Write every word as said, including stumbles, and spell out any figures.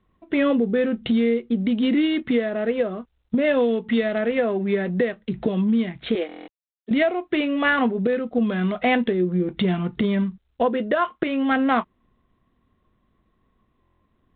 Piombo bedo tye i digiri pyeraryo me o pyeraryo wi adek i kom mia acel. Lyeto piny man obedo kumeno ento i wi otyeno tin. Obidok piny manok.